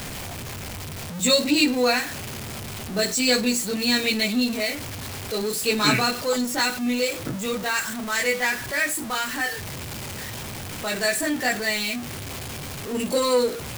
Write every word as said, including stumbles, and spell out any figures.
जो भी हुआ, बच्ची अब इस दुनिया में नहीं है, तो उसके माँ बाप को इंसाफ मिले। जो डा, हमारे डॉक्टर्स बाहर प्रदर्शन कर रहे हैं, उनको